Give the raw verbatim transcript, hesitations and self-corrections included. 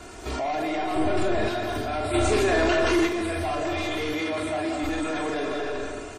और यहाँ पर जो है पीछे से है